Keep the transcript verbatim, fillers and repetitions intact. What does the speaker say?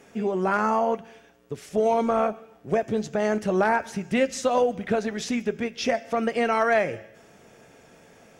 who allowed the former weapons ban to lapse, he did so because he received a big check from the N R A.